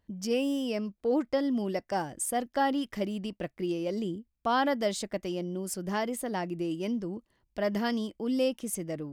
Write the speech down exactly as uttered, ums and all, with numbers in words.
JEM portal ಮೂಲಕ ಸರ್ಕಾರಿ ಖರೀದಿ ಪ್ರಕ್ರಿಯೆಯಲ್ಲಿ ಪಾರದರ್ಶಕತೆಯನ್ನು ಸುಧಾರಿಸಲಾಗಿದೆ ಎಂದು ಪ್ರಧಾನಿ ಉಲ್ಲೇಖಿಸಿದರು.